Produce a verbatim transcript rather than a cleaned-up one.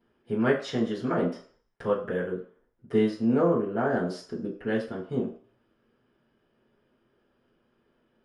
He might change his mind, thought Beirut. There is no reliance to be placed on him.